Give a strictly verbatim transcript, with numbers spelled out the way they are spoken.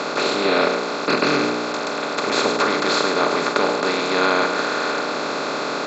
Yeah, we saw previously that we've got the uh,